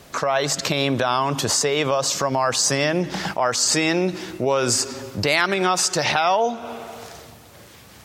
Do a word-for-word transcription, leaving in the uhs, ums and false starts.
Christ came down to save us from our sin. Our sin was damning us to hell.